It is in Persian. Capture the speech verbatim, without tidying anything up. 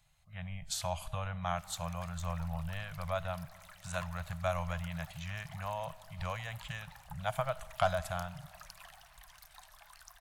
یعنی ساختار مرد سالار ظالمانه و بعدم ضرورت برابری نتیجه، اینا ایده‌ای هستند که نه فقط غلطن